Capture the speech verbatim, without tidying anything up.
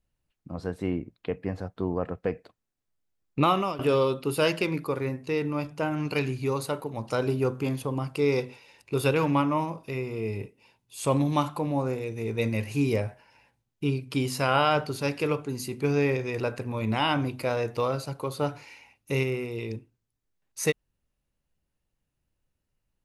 No sé si, ¿qué piensas tú al respecto? No, no, yo, tú sabes que mi corriente no es tan religiosa como tal y yo pienso más que los seres humanos eh, somos más como de, de, de energía y quizá tú sabes que los principios de, de la termodinámica, de todas esas cosas, eh,